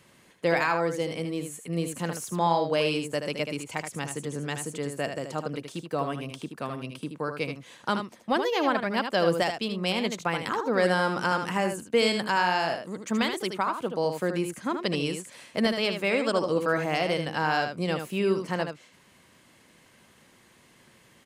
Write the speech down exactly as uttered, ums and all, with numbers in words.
their hours in, in these in these kind of small ways that they get these text messages and messages that, that tell them to keep going and keep going and keep working. Um, one thing I want to bring up, though, is that being managed by an algorithm um, has been uh, tremendously profitable for these companies, in that they have very little overhead and uh, you know few kind of